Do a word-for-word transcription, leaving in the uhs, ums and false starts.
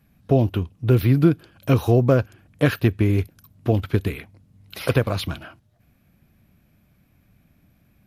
ponto david arroba r t p ponto p t. Até para a semana.